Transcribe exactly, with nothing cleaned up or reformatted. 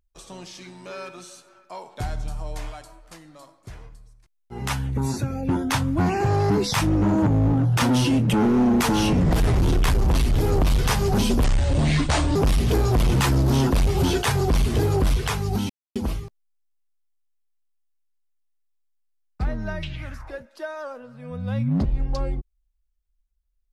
She matters. Oh, dodge a hole like a prenup. It's all in the way she moves. What she do, what she do, what she do, what she do, what she do, what she do, what she do, what she do, what she do. I like you to sketch out if you like me, you might.